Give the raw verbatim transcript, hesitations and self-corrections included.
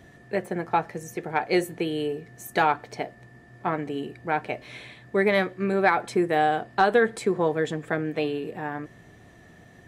that's in the cloth because it's super hot is the stock tip on the rocket. We're going to move out to the other two-hole version from the um,